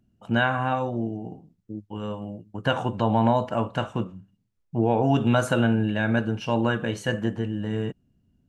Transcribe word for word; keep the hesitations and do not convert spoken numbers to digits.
تقنعها و... و... وتاخد ضمانات او تاخد وعود مثلا للعماد ان شاء الله يبقى يسدد